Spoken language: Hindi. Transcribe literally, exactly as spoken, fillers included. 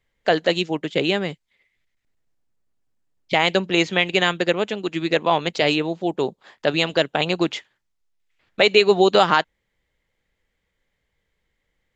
कल तक की फोटो चाहिए हमें। चाहे तुम प्लेसमेंट के नाम पे करवाओ, चाहे कुछ भी करवाओ, हमें चाहिए वो फोटो। तभी हम कर पाएंगे कुछ। भाई देखो वो तो हाथ।